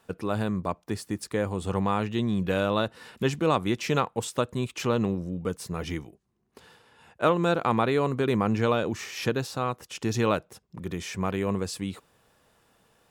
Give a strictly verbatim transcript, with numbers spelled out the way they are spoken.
Betlehem baptistického shromáždění déle, než byla většina ostatních členů vůbec naživu. Elmer a Marion byli manželé už šedesát čtyři let, když Marion ve svých